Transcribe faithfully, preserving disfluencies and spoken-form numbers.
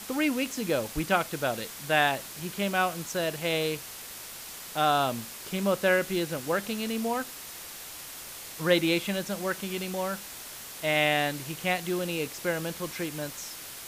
three weeks ago, we talked about it, that he came out and said, hey, um, chemotherapy isn't working anymore. Radiation isn't working anymore. And he can't do any experimental treatments